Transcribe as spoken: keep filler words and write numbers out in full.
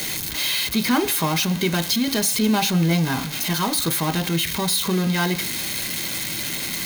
Die Kant-Forschung debattiert das Thema schon länger, herausgefordert durch postkoloniale